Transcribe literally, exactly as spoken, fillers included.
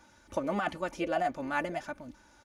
ผมต้องมาทุกอาทิตย์แล้วเนี่ยผมมาได้ไหมครับผม